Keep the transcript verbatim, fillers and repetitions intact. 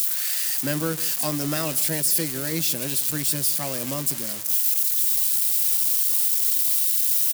Remember on the Mount of Transfiguration? I just preached this probably a month ago.